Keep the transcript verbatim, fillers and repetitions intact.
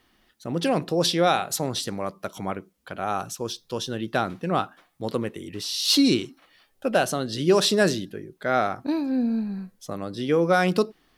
もちろん投資は損してもらったら困るから、投資のリターンっていうのは求めているし、ただその事業シナジーというか、うんうんうん、その事業側にとって